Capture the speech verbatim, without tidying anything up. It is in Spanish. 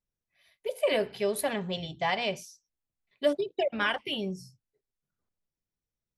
¿Viste lo que usan los militares? Los Doctor Martins.